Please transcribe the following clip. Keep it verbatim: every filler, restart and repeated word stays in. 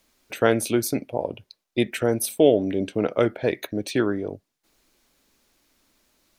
Translucent pod, it transformed into an opaque material.